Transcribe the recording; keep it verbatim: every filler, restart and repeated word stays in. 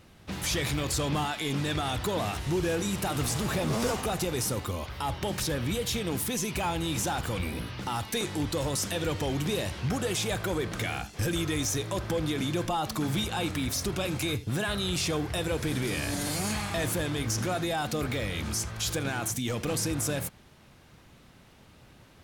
Všechno, co má i nemá kola, bude lítat vzduchem proklatě vysoko a popře většinu fyzikálních zákonů. A ty u toho s Evropou dvě budeš jako vipka. Hlídej si od pondělí do pátku V I P vstupenky v ranní show Evropy dvě. F M X Gladiator Games čtrnáctého prosince v